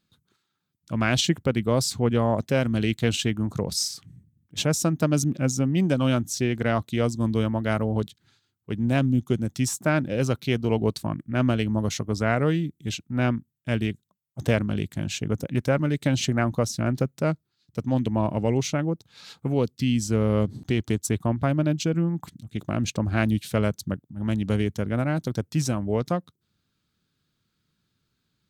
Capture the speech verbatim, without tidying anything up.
A másik pedig az, hogy a termelékenységünk rossz. És ezt szerintem ez, ez minden olyan cégre, aki azt gondolja magáról, hogy, hogy nem működne tisztán, ez a két dolog ott van. Nem elég magasak az árai, és nem elég a termelékenység. A termelékenység nálunk azt jelentette, tehát mondom a, a valóságot, volt tíz uh, pé pé cé kampánymenedzserünk, akik már nem is tudom hány ügyfelet, meg, meg mennyi bevételt generáltak, tehát tizen voltak,